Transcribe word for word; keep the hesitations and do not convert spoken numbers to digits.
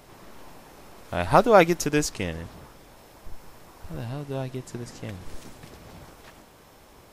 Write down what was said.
Alright, how do I get to this cannon? How the hell do I get to this cannon?